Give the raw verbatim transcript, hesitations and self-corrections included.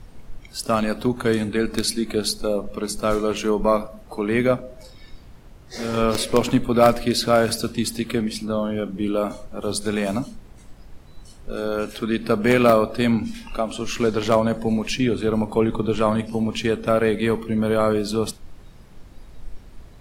stanja tukaj in del te slike sta predstavila že oba kolega. Splošni podatki izhajajo iz statistike, mislim, da je bila razdeljena. Tudi tabela o tem, kam so šle državne pomoči oziroma koliko državnih pomoči je ta regija v primerjavi z